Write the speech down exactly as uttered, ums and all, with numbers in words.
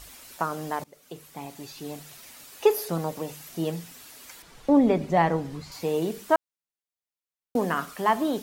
standard estetici. Che sono questi? Un leggero V-shape, una clavicola